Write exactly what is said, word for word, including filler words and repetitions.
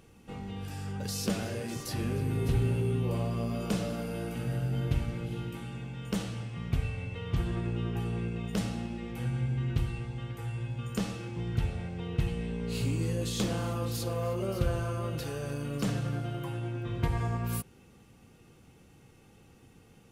A sight to watch. Hear shouts all around him.